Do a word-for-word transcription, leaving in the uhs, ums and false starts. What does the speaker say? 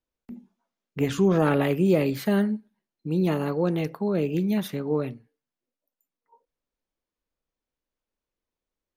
Gezurra ala egia izan, mina dagoeneko egina zegoen.